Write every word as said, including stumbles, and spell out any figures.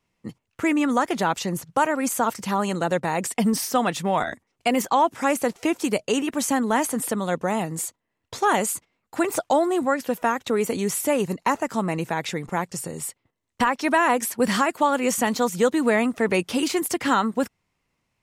premium luggage options, buttery soft Italian leather bags, and so much more. And is all priced at fifty to eighty percent less than similar brands. Plus, Quince only works with factories that use safe and ethical manufacturing practices. Pack your bags with high-quality essentials you'll be wearing for vacations to come with